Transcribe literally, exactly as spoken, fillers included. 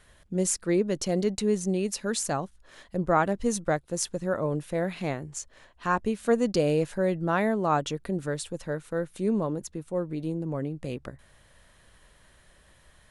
Miss Greeb attended to his needs herself and brought up his breakfast with her own fair hands, happy for the day if her admired lodger conversed with her for a few moments before reading the morning paper.